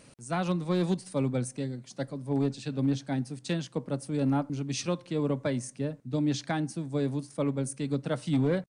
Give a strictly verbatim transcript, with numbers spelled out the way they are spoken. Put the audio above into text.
Zarząd Województwa Lubelskiego, jak już tak odwołujecie się do mieszkańców, ciężko pracuje nad tym, żeby środki europejskie do mieszkańców województwa lubelskiego trafiły.